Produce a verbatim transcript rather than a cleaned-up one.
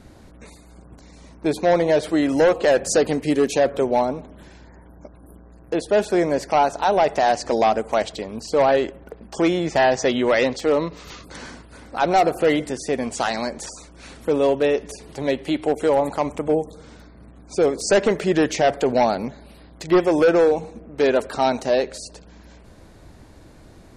This morning, as we look at Second Peter chapter one, especially in this class, I like to ask a lot of questions. So I please ask that you answer them. I'm not afraid to sit in silence for a little bit to make people feel uncomfortable. So Second Peter chapter one, to give a little bit of context,